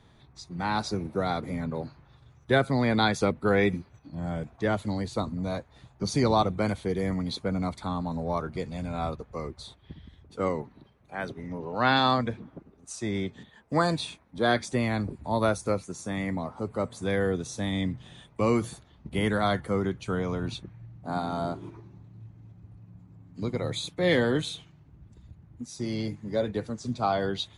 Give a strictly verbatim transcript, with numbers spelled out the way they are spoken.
This massive grab handle. Definitely a nice upgrade. Uh, definitely something that you'll see a lot of benefit in when you spend enough time on the water getting in and out of the boats. So as we move around, let's see, winch, jack stand, all that stuff's the same. Our hookups there are the same. Both Gator Hide coated trailers. Uh, look at our spares. Let's see, we got a difference in tires.